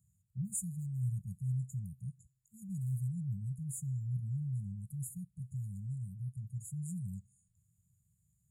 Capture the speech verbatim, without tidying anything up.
Nu se va mai repeta niciodată, ei bine, a venit momentul să urmăm minunatul fapt pe care Emil a dat în cursul zilei.